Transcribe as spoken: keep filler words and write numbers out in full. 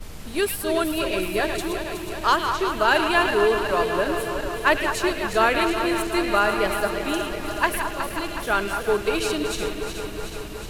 یُس سون یہِ ایریا چھُ اَتھ چھِ واریاہ روڈ پرابلمز اَتہِ چھِ گاڑٮ۪ن ہٕنٛز تہِ واریاہ سختی اَسہِ پبلک ٹرانسپوٹیشن چھِ